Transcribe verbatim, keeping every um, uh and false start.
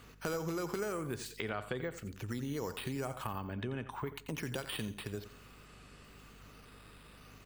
Hello, hello, hello. This is Adolf Vega from three D or two D dot com and doing a quick introduction to this